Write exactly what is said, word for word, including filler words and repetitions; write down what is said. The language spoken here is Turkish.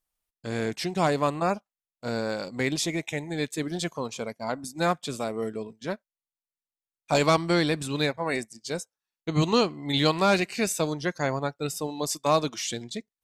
Eee, çünkü hayvanlar eee, belli şekilde kendini iletebilince konuşarak abi biz ne yapacağız abi böyle olunca? Hayvan böyle biz bunu yapamayız diyeceğiz. Ve bunu milyonlarca kişi savunacak. Hayvan hakları savunması daha da güçlenecek.